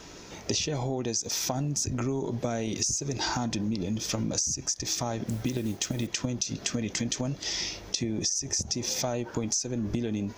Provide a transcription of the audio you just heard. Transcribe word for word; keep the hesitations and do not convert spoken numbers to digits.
The shareholders' funds grew by seven hundred million dollars from sixty-five billion dollars in twenty twenty to twenty twenty-one to sixty-five point seven billion dollars